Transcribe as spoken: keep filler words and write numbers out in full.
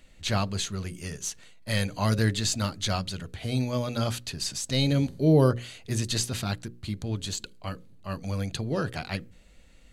jobless really is. And are there just not jobs that are paying well enough to sustain them? Or is it just the fact that people just aren't aren't willing to work? I, I